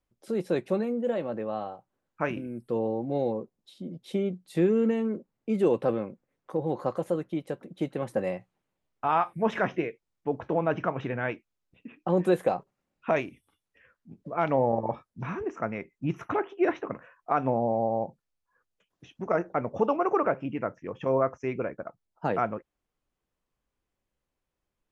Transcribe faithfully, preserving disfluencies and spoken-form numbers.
ついそれ去年ぐらいまでは、はい。うんと、もうききじゅうねん以上多分、ほぼ欠かさず聞いちゃって、聞いてましたね。あ、もしかして僕と同じかもしれない。あ、本当ですか？はい。あのー、なんですかね。いつから聞き出したかな。あのー、僕はあの子供の頃から聞いてたんですよ。小学生ぐらいから。はい。あの、